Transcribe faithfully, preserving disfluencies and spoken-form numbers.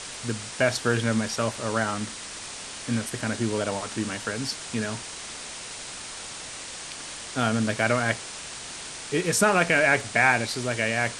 the best version of myself around, and that's the kind of people that I want to be my friends, you know. Um, and like I don't act. It, it's not like I act bad. It's just like I act